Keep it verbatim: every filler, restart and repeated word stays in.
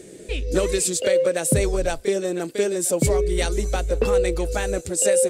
No disrespect, but I say what I feel and I'm feeling so froggy. I leap out the pond and go find the princess.